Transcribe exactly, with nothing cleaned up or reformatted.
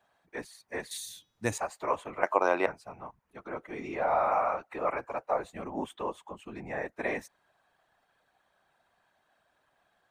es, es desastroso el récord de Alianza, ¿no? Yo creo que hoy día quedó retratado el señor Bustos con su línea de tres.